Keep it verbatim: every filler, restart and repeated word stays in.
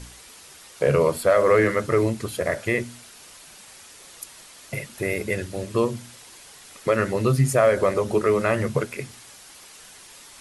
Pero, o sea, bro, yo me pregunto, ¿será que este, el mundo, bueno, el mundo sí sabe cuándo ocurre un año, porque